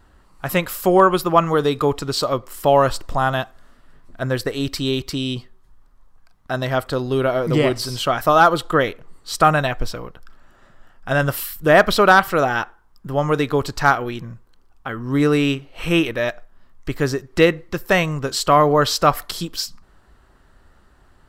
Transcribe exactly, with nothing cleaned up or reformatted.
I think four was the one where they go to the sort of forest planet and there's the A T A T and they have to loot it out of the yes. woods and so I thought that was great. Stunning episode. And then the the episode after that, the one where they go to Tatooine, I really hated it because it did the thing that Star Wars stuff keeps